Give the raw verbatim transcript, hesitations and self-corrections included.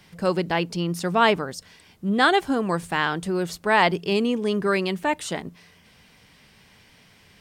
COVID nineteen survivors, none of whom were found to have spread any lingering infection.